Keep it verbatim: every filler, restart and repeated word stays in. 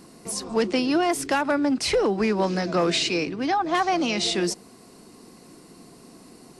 With the U S government, too, we will negotiate. We don't have any issues.